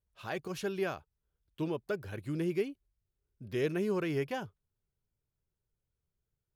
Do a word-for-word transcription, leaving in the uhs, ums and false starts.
ہائے کوشلیہ، تم اب تک گھر کیوں نہیں گئی؟ دیر نہیں ہو رہی ہے کیا؟